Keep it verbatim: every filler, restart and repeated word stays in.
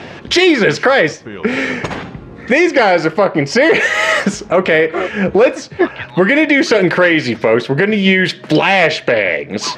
Jesus Christ. These guys are fucking serious. Okay, let's, we're gonna do something crazy, folks. We're gonna use flashbangs.